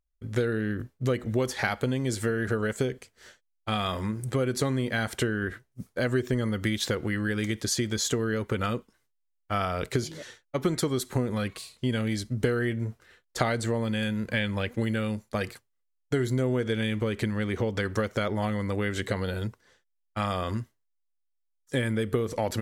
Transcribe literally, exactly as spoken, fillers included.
they're like what's happening is very horrific. Um, but it's only after everything on the beach that we really get to see the story open up. Uh, cause yeah. up until this point, like, you know, he's buried, tide's rolling in, and like, we know, like, there's no way that anybody can really hold their breath that long when the waves are coming in. Um, and they both ultimately